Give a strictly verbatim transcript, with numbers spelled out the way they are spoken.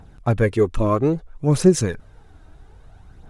I beg your pardon, what is it?